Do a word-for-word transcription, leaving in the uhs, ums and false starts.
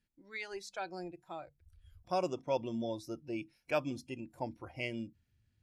really struggling to cope. Part of the problem was that the governments didn't comprehend